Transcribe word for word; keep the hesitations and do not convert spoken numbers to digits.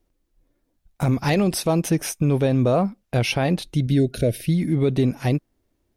Am einundzwanzigsten November erscheint die Biografie über den ein